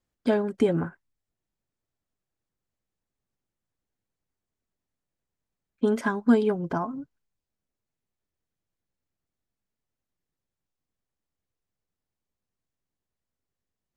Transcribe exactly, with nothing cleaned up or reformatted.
要用电吗？平常会用到的。